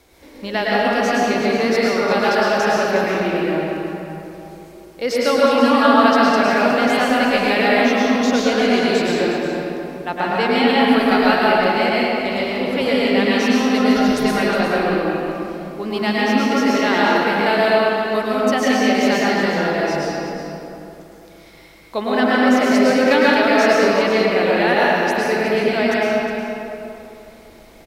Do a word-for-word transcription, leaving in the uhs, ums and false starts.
Milagrosas inquietudes provocadas por la situación vivida. Esto unido a otras muchas razones hace que encaremos un uso lleno de ilusión. La pandemia fue capaz de tener el empuje y el dinamismo de nuestro sistema educativo. Un dinamismo que se verá afectado por muchas interesantes novedades. Como una promesa histórica que ahora se convierte en realidad, estoy refiriendo a esta